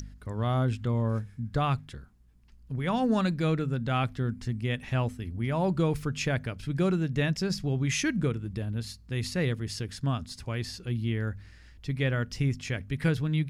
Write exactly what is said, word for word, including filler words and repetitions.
Garage door doctor. We all want to go to the doctor to get healthy. We all go for checkups. We go to the dentist. Well, we should go to the dentist, they say, every six months, twice a year, to get our teeth checked. Because when you